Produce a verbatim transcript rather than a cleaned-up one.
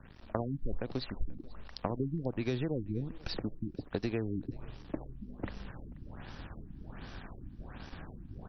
Alors on s'attaque aussi. Alors déjà on va dégager la vieille, parce que la dégager.